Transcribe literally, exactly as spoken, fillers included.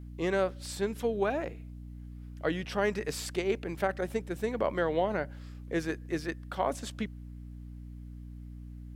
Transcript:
in a sinful way? Are you trying to escape? In fact, I think the thing about marijuana is it is it causes people